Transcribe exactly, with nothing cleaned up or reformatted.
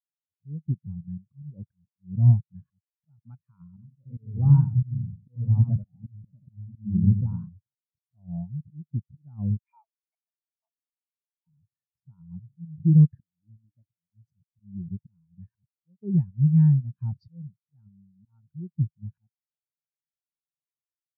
ธุรกิจเหล่านั้นก็มีโอกาสอยู่รอดนะครับกลับมาถามตัวเองว่าตัวเราประสบความสำเร็จยังอยู่หรือเปล่าสองธุรกิจที่เราทำสามหุ้นที่เราถือยังมีกระแสเงินสดดีอยู่หรือเปล่านะครับยกตัวอย่างง่ายๆนะครับเช่นอย่างบางธุรกิจนะครับ